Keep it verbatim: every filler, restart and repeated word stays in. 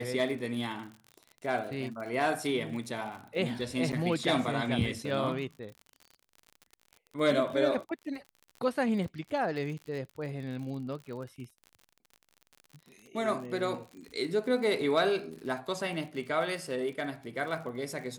especial y tenía... Claro, sí. En realidad sí, es mucha, es, mucha ciencia es ficción mucha para ciencia mí ficción, eso, ¿no? ¿Viste? Bueno, pero... pero después tenés cosas inexplicables, ¿viste? Después en el mundo que vos decís... Bueno, pero yo creo que igual las cosas inexplicables se dedican a explicarlas porque esas que